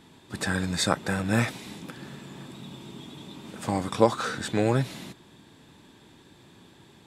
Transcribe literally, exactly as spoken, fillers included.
We're tailing the sack down there. Five o'clock this morning.